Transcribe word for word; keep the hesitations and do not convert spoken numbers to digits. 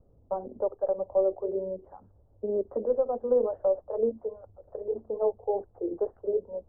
доктора Миколи Кулініча. І це дуже важливо, що австралійці, австралійські науковці, дослідники,